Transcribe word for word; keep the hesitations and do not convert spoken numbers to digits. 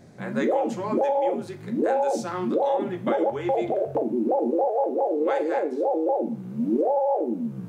And I control the music and the sound only by waving my hands.